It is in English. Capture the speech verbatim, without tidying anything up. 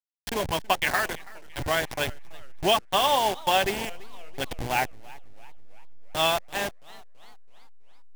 Two of them fucking harder. And Brian's like, whoa, buddy. With the black. Uh, and